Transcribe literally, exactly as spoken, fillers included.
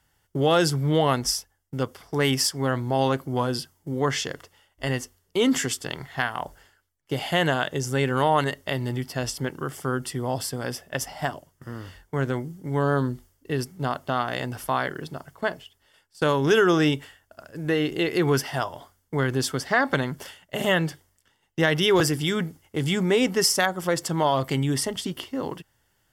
was once the place where Moloch was worshipped. And it's interesting how Gehenna is later on in the New Testament referred to also as, as hell, mm. where the worm is not die and the fire is not quenched. So literally, uh, they it, it was hell where this was happening. And the idea was if you if you made this sacrifice to Moloch and you essentially killed,